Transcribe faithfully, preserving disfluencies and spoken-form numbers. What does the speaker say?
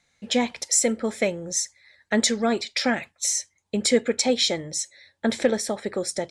reject simple things, and to write tracts, interpretations, and philosophical studies.